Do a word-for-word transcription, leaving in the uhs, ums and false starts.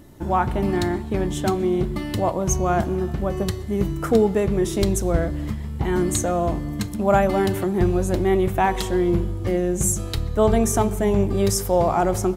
Walk in there, he would show me what was what and what the, the cool big machines were. And so what I learned from him was that manufacturing is building something useful out of something